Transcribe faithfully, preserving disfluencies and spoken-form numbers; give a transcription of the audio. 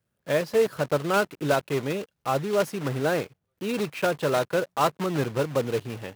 ऐसे खतरनाक इलाके में आदिवासी महिलाएं ई रिक्शा चलाकर आत्मनिर्भर बन रही हैं।